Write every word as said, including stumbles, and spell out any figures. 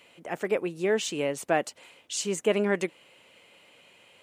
I forget what year she is, but she's getting her degree.